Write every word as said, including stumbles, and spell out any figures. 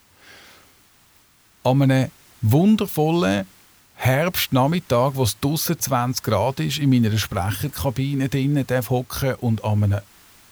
An einem wundervollen Herbstnachmittag, wo es draussen zwanzig Grad ist, in meiner Sprecherkabine drinnen hocken und an einem